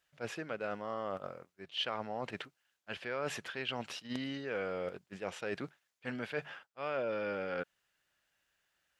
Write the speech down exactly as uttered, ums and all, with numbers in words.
Passez, madame, hein, euh, vous êtes charmante et tout. Elle fait, oh, c'est très gentil euh, de dire ça et tout. Puis elle me fait, oh, euh,